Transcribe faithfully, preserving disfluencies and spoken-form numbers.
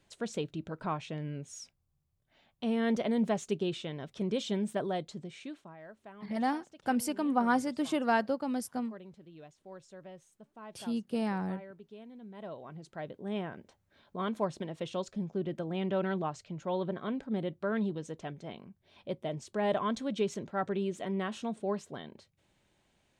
for safety precautions. And an investigation of conditions that led to the shoe fire found है ना, कम से कम वहाँ से तो शुरुआत हो कम से कम. According to the U S Forest Service, the five thousand fire began in a meadow on his private land. Law enforcement officials concluded the landowner lost control of an unpermitted burn he was attempting. It then spread onto adjacent properties and national forest land.